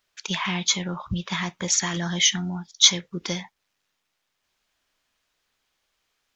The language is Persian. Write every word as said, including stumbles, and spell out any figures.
گفتی هرچه رخ میدهد به صلاح شما چه بوده؟